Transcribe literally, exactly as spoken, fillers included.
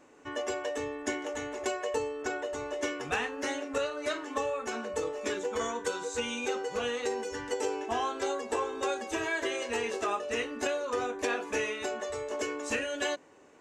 A man named William Morgan took his girl to see a play. On the homeward journey they stopped into a cafe. Soon as